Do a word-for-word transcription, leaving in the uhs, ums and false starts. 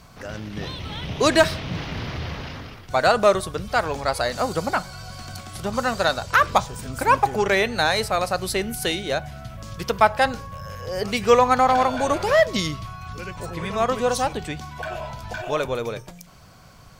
Udah. Padahal baru sebentar lo ngerasain. Oh, udah menang. Sudah menang ternyata. Apa? Kenapa Kurenai, salah satu sensei ya, ditempatkan uh, di golongan orang-orang bodoh tadi? Oh, Kimimaru juara satu cuy. Boleh, boleh, boleh.